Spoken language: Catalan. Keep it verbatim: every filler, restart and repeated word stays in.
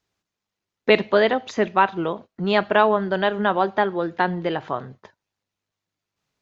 Per poder observar-lo, n'hi ha prou amb donar una volta al voltant de la font.